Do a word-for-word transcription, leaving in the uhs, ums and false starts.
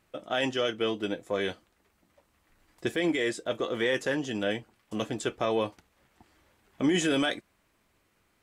I enjoyed building it for you. The thing is, I've got a V eight engine now, and nothing to power. I'm using the mech